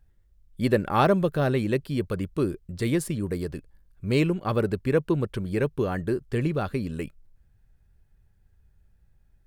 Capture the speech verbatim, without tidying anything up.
இதன் ஆரம்பகால இலக்கிய பதிப்பு ஜெயசியுடையது, மேலும் அவரது பிறப்பு மற்றும் இறப்பு ஆண்டு தெளிவாக இல்லை.